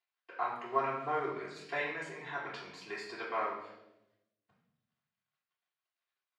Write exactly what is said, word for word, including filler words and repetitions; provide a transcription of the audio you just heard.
and one of Mola's famous inhabitants listed above.